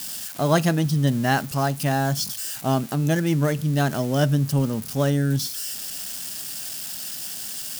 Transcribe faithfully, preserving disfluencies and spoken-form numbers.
Uh, like I mentioned in that podcast, um, I'm going to be breaking down eleven total players.